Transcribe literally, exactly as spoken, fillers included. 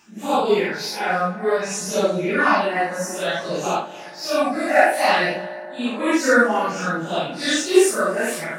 twelve years. I remember this is so weird, and this is what I close up. So with that said, you, what's your long-term plan? Just, just for this one.